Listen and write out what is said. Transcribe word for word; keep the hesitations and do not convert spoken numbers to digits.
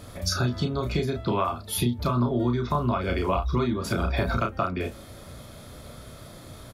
最近の ケーゼット は Twitter のオーディオファンの間では黒い噂が絶えなかったんで、